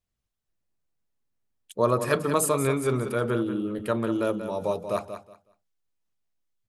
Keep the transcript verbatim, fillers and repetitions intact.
ولا تحب مثلا ننزل نتقابل نكمل لعب مع بعض تحت؟